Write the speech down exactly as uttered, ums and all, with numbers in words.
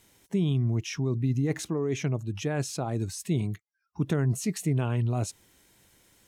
theme, which will be the exploration of the jazz side of Sting, who turned sixty-nine last